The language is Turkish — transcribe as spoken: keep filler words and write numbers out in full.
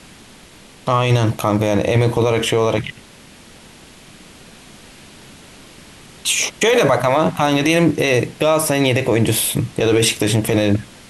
Aynen kanka, yani emek olarak şey olarak. Şöyle bak ama kanka, diyelim e, Galatasaray'ın yedek oyuncususun ya da Beşiktaş'ın, Fener'in.